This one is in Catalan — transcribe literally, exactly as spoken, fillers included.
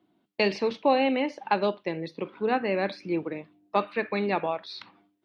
Els seus poemes adopten l'estructura de vers lliure, poc freqüent llavors.